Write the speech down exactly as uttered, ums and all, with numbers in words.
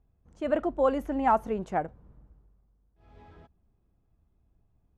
చివరకు పోలీసుల్ని ఆశ్రయించాడు.